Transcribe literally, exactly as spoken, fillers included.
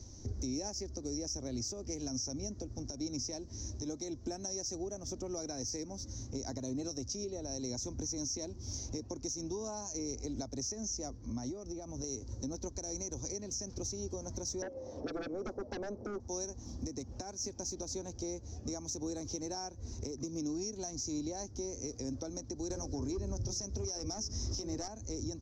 actividad, ¿cierto?, que hoy día se realizó, que es el lanzamiento, el puntapié inicial de lo que es el Plan Navidad Segura. Nosotros lo agradecemos eh, a Carabineros de Chile, a la delegación presidencial, eh, porque sin duda eh, la presencia mayor, digamos, de, de nuestros carabineros en el centro cívico de nuestra ciudad, lo que permite justamente poder detectar ciertas situaciones que, digamos, se pudieran generar, eh, disminuir las incivilidades que eh, eventualmente pudieran ocurrir en nuestro centro y además generar eh, y